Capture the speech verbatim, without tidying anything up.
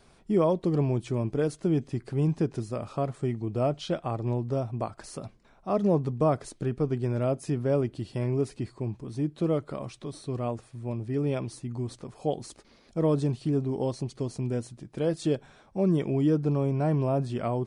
I u Autogramu ću vam predstaviti kvintet za harfe i gudače Arnolda Backsa. Arnold Bax pripada generaciji velikih engleskih kompozitora kao što su Ralph Vaughan Williams i Gustav Holst. Rođen hiljadu osamsto osamdeset treće. on je ujedno i najmlađi autor